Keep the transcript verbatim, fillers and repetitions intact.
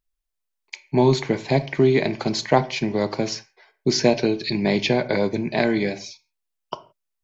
Most were factory and construction workers who settled in major urban areas.